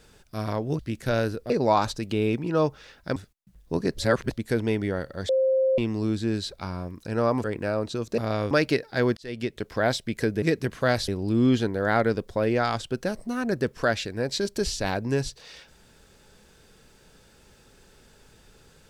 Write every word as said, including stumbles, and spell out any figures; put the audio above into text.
Uh, well, because they lost a game, you know, I'm, we'll get separate because maybe our, our team loses. Um, I know I'm right now, and so if they uh, might get, I would say, get depressed because they get depressed, they lose, and they're out of the playoffs. But that's not a depression. That's just a sadness.